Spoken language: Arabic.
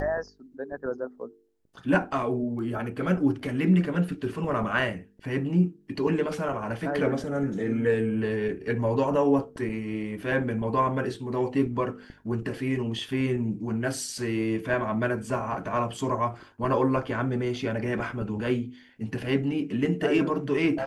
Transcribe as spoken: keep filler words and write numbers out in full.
ناس والدنيا تبقى زي الفل. لا ويعني كمان وتكلمني كمان في التليفون وانا معاه، فاهمني، تقول لي مثلا على فكره ايوه مثلا ال- ال- الموضوع دوت إيه، فاهم، الموضوع عمال اسمه دوت يكبر، وانت فين ومش فين، والناس إيه، فاهم، عماله تزعق تعالى بسرعه، وانا اقول لك يا عم ماشي انا جايب احمد وجاي، انت فاهمني اللي انت ايه ايوه. برضو ايه،